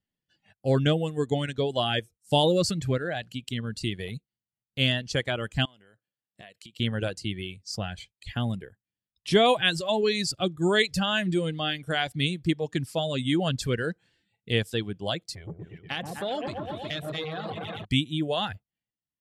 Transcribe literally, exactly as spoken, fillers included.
or know when we're going to go live, follow us on Twitter at GeekGamerTV and check out our calendar at geekgamer.tv slash calendar. Joe, as always, a great time doing Minecraft Me. People can follow you on Twitter if they would like to, at Falbey, F A L B E Y.